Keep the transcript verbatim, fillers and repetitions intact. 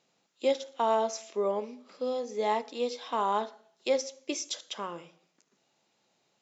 It was from her that it had its best time.